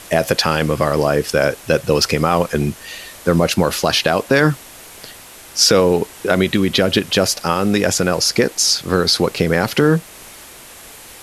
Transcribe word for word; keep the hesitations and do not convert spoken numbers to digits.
at the time of our life that, that those came out, and they're much more fleshed out there. So, I mean, do we judge it just on the S N L skits versus what came after?